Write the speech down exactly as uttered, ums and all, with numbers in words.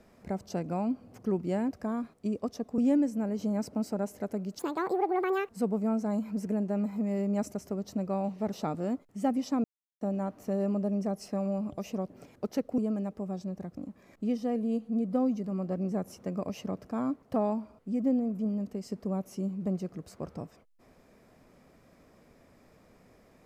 sprawczego w klubie i oczekujemy znalezienia sponsora strategicznego i uregulowania zobowiązań względem miasta stołecznego Warszawy. Zawieszamy nad modernizacją ośrodka. Oczekujemy na poważne traktowanie. Jeżeli nie dojdzie do modernizacji tego ośrodka, to jedynym winnym w tej sytuacji będzie klub sportowy.